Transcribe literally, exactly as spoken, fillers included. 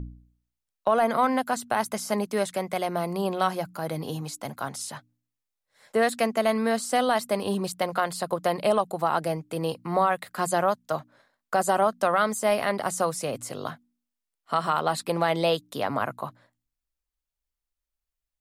Olen onnekas päästessäni työskentelemään niin lahjakkaiden ihmisten kanssa. Työskentelen myös sellaisten ihmisten kanssa, kuten elokuva-agenttini Mark Casarotto, Casarotto Ramsey and Associatesilla. Haha, laskin vain leikkiä, Marko.